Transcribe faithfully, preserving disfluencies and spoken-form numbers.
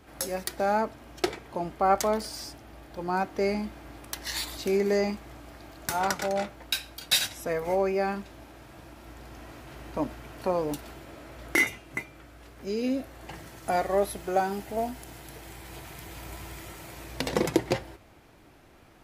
Ya está con papas, tomate, chile, ajo, cebolla, to todo. Y arroz blanco.